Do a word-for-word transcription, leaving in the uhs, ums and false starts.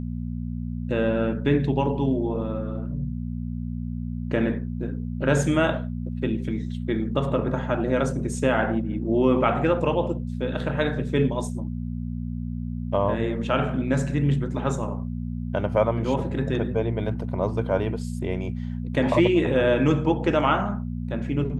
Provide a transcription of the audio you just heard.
آه، بنته برضو آه، كانت رسمه في ال- في ال- في الدفتر بتاعها، اللي هي رسمه الساعه دي دي وبعد كده اتربطت في اخر حاجه في الفيلم اصلا. اه، آه، مش عارف، الناس كتير مش بتلاحظها. انا فعلا اللي مش هو فكره واخد ال... بالي من اللي انت كان قصدك عليه، بس يعني كان حاضر. في آه، نوت بوك كده معاها، كان في نوت